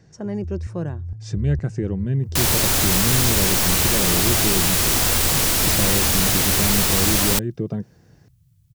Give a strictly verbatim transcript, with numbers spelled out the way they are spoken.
σαν να είναι η πρώτη φορά. Σε μια καθιερωμένη και υπεραξιωμένη ραδιοφωνική παραγωγή που θα έχουμε τη δικιά μου τραγούδια είτε όταν